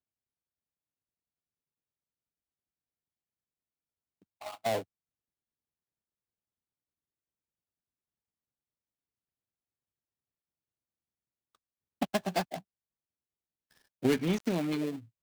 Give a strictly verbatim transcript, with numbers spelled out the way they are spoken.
Wow. Buenísimo, amigo.